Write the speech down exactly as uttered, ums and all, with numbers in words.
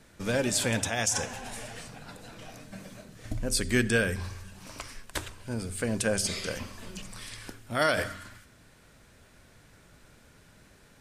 That is fantastic. That's a good day. That is a fantastic day. All right.